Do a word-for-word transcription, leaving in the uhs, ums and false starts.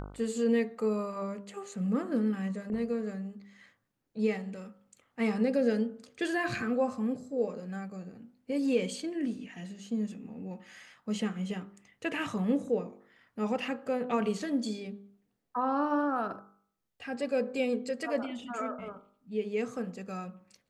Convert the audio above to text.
就是那个叫什么人来着？那个人演的，哎呀，那个人就是在韩国很火的那个人，也也姓李还是姓什么？我我想一想，就他很火，然后他跟哦李胜基，啊，他这个电这这个电视剧也也也很这个